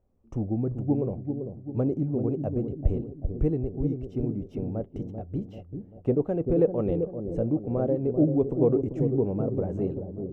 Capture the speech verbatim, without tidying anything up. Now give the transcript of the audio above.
tugo maduong'no mane iluongo ni Abedi Pele. Pele ne oyik chieng' odiochieng' mar tich abich, kendo kane Pele oneno, sanduku mare ne owuoth godo e chuny boma mar Brazil.